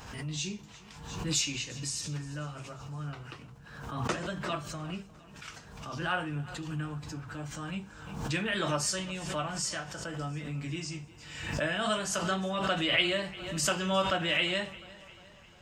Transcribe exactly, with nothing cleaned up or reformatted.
نجي للشيشة. بسم الله الرحمن الرحيم. ها أيضا كارت ثاني، ها بالعربي مكتوب هنا، مكتوب كارت ثاني، جميع اللغات صيني وفرنسي أعتقد وإنجليزي. آه نظرا لاستخدام مواد طبيعية، بنستخدم مواد طبيعية